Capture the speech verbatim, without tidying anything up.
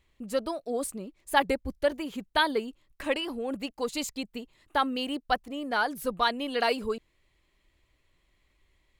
ਜਦੋਂ ਉਸ ਨੇ ਸਾਡੇ ਪੁੱਤਰ ਦੇ ਹਿੱਤਾਂ ਲਈ ਖੜ੍ਹੇ ਹੋਣ ਦੀ ਕੋਸ਼ਿਸ਼ ਕੀਤੀ ਤਾਂ ਮੇਰੀ ਪਤਨੀ ਨਾਲ ਜ਼ੁਬਾਨੀ ਲੜਾਈ ਹੋਈ।